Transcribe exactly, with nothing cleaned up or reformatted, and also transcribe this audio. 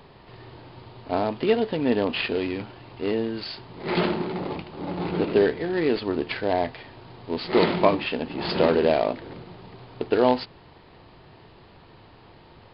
Um, the other thing they don't show you is that there are areas where the track will still function if you start it out, but they're also